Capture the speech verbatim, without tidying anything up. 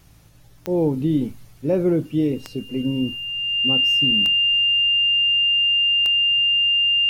Oh ! dis, lève le pied, se plaignit Maxime.